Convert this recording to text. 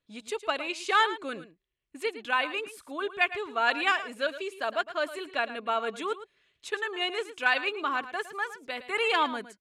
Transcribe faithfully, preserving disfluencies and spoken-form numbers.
یہ چھ پریشان کن ز ڈرائیونگ سکول پیٹھٕ واریاہ اضٲفی سبق حٲصل کرنہٕ باوجود چھنہٕ میٲنس ڈرائیونگ مہارتس منٛز بہتری آمٕژ۔